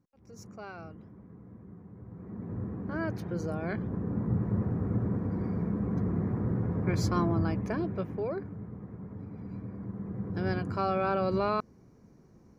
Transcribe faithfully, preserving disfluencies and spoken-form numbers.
What's this cloud? Oh, that's bizarre. Never saw one like that before. I've been in Colorado a long